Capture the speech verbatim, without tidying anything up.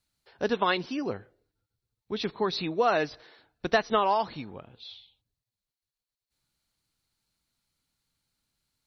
a divine healer, which of course he was, but that's not all he was.